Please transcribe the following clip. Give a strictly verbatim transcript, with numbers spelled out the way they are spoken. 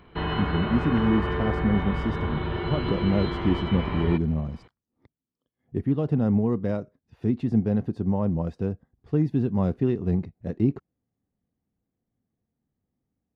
into an easy-to-use task management system, I've got no excuses not to be organised. If you'd like to know more about the features and benefits of MindMeister, please visit my affiliate link at equal